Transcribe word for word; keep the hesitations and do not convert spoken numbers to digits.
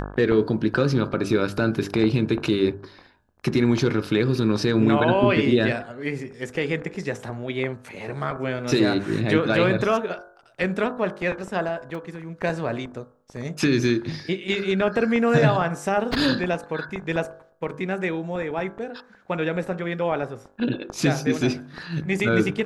pero complicado sí me ha parecido bastante. Es que hay gente que, que tiene muchos reflejos o no sé, o muy buena No, y puntería. ya, es es que hay gente que ya está muy enferma, weón. O sea, Sí, sí, hay yo, yo entro tryhards. a, entro a cualquier sala, yo que soy un casualito, ¿sí? Sí, sí. Y, y- y no termino de avanzar de las, corti- de las cortinas de humo de Viper cuando ya me están lloviendo balazos. Sí, Ya, de sí, sí. una. Ni, si- No, ni siquiera